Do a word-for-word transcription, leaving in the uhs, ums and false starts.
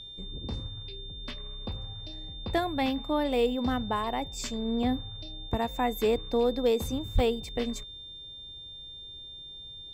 Também colei uma baratinha para fazer todo esse enfeite pra gente